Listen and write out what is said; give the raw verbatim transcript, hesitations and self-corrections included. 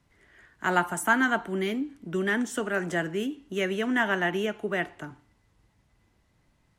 A la façana de ponent, donant sobre el jardí, hi havia una galeria coberta.